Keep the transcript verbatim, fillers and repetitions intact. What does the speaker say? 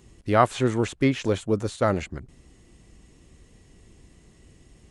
The officers were speechless with astonishment.